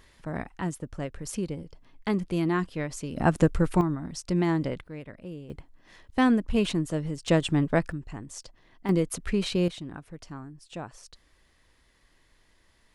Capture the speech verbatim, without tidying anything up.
as the play proceeded, and the inaccuracy of the performers demanded greater aid, found the patience of his judgment recompensed, and its appreciation of her talents just.